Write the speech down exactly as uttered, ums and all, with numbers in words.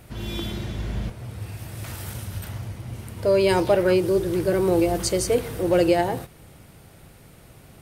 तो यहाँ पर भाई दूध भी गर्म हो गया, अच्छे से उबल गया है।